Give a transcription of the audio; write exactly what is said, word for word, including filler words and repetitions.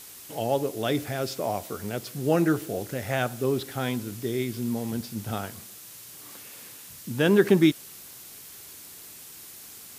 all that life has to offer. And that's wonderful to have those kinds of days and moments in time. Then there can be